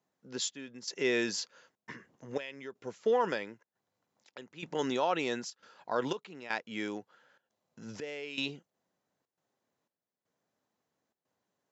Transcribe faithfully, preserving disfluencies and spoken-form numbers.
the students is when you're performing and people in the audience are looking at you, they